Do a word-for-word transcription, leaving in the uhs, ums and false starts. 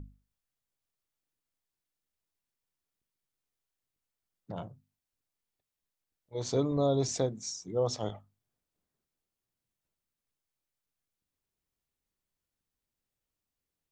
نعم. وصلنا للسادس، إجابة صحيحة.